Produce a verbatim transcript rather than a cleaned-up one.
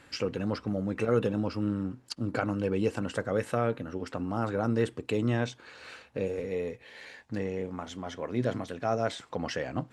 Pues lo tenemos como muy claro, tenemos un, un canon de belleza en nuestra cabeza, que nos gustan más grandes, pequeñas, eh, de más, más gorditas, más delgadas, como sea, ¿no?